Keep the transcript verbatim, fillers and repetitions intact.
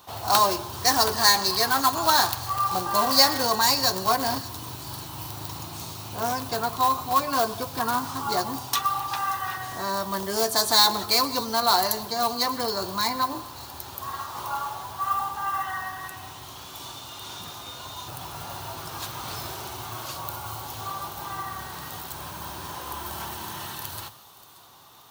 Ôi, cái hơi than gì cho nó nóng quá. Mình cũng không dám đưa máy gần quá nữa. Đó, cho nó khói khói lên chút cho nó hấp dẫn. À, mình đưa xa xa mình kéo zoom nó lại chứ không dám đưa gần máy nóng.